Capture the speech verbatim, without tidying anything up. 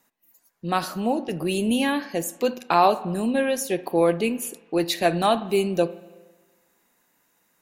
Mahmoud Guinia has put out numerous recordings which have not been documented.